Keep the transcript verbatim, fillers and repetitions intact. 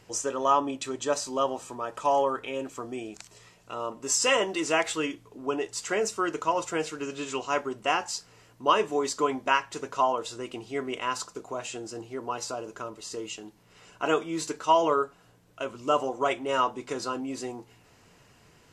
that allow me to adjust the level for my caller and for me. Um, the send is actually, when it's transferred, the call is transferred to the digital hybrid, that's my voice going back to the caller so they can hear me ask the questions and hear my side of the conversation. I don't use the caller level right now because I'm using